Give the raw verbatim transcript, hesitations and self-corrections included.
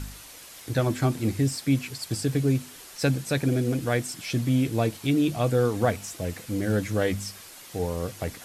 Donald Trump, in his speech specifically, said that Second Amendment rights should be like any other rights, like marriage rights or like